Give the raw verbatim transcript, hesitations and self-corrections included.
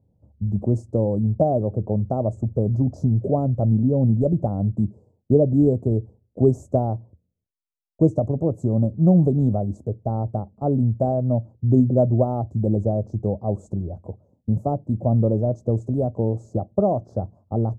di questo impero che contava su per giù cinquanta milioni di abitanti, era dire che questa, questa proporzione non veniva rispettata all'interno dei graduati dell'esercito austriaco. Infatti, quando l'esercito austriaco si approccia alla